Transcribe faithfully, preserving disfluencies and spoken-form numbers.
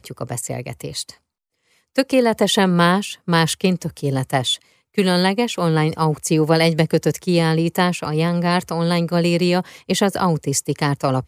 folytatjuk a beszélgetést. Tökéletesen más, másként tökéletes. Különleges online aukcióval egybekötött kiállítás a Young Art online galéria és az Autistic Art alapítvány